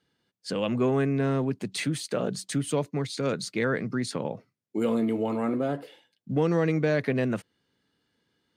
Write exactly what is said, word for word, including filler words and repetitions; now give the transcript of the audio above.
So I'm going uh, with the two studs, two sophomore studs, Garrett and Breece Hall. We only need one running back? One running back, and then the